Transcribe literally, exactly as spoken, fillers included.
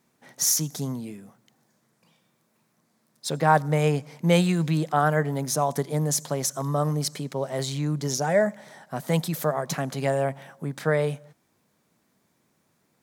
seeking you. So God, may, may you be honored and exalted in this place among these people as you desire. Uh, thank you for our time together. We pray